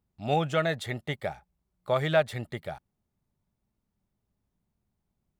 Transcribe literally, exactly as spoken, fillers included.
ମୁଁ ଜଣେ ଝୀଂଟିକା, କହିଲା ଝୀଂଟିକା ।